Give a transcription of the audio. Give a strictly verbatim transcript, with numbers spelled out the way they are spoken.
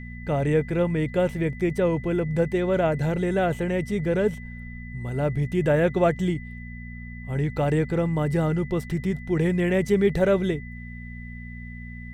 कार्यक्रम एकाच व्यक्तीच्या उपलब्धतेवर आधारलेला असण्याची गरज मला भीतीदायक वाटली आणि कार्यक्रम माझ्या अनुपस्थितीत पुढे नेण्याचे मी ठरवले.